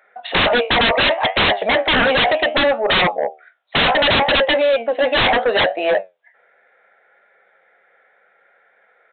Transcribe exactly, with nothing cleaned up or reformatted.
Attachment तो हो जाती कितना भी बुरा हो, साथ में रहते रहते भी एक दूसरे की आदत हो जाती है।